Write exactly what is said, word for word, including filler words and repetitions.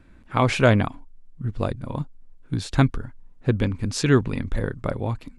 "How should I know?" replied Noah, whose temper had been considerably impaired by walking.